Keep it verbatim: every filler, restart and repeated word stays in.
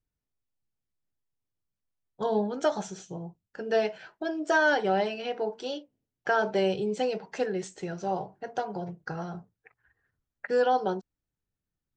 어, 혼자 갔었어. 근데 혼자 여행해보기가 내 인생의 버킷리스트여서 했던 거니까. 그런 만,